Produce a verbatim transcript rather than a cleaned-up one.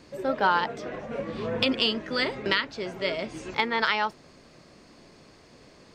Also got an anklet, matches this, and then I also